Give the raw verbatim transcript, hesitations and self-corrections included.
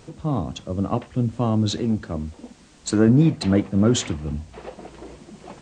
part of an upland farmer's income, so they need to make the most of them.